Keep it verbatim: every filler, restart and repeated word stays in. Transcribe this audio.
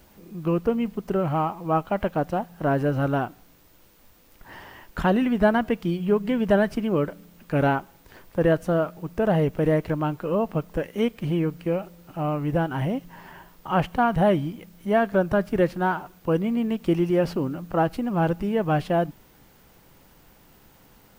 गौतमीपुत्र हा वाकाटकाचा राजा झाला. खालील विधानापैकी योग्य विधानाची निवड करा. तर याचं उत्तर आहे पर्याय क्रमांक अ, फक्त एक हे योग्य विधान आहे. अष्टाध्यायी या ग्रंथाची रचना पनिनीने केलेली असून प्राचीन भारतीय भाषा